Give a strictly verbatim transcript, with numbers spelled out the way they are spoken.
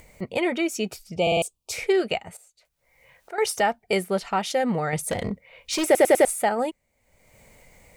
and introduce you to today's two guests. First up is Latasha Morrison. She's a selling